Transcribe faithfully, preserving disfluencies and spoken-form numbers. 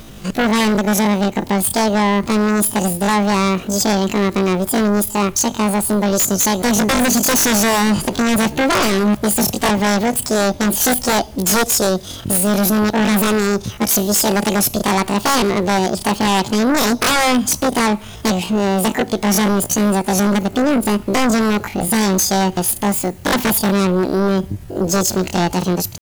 Wpływając do Gorzowa Wielkopolskiego, pan minister zdrowia, dzisiaj rękoma pana wiceministra, przekazał symboliczny czek. Także bardzo się cieszę, że te pieniądze wpływają. Jest to szpital wojewódzki, więc wszystkie dzieci z różnymi urazami oczywiście do tego szpitala trafiają, aby ich trafiało jak najmniej, ale szpital, jak zakupi porządny sprzęt za te rządowe pieniądze, będzie mógł zająć się w sposób profesjonalny dziećmi, które trafią do szpitala.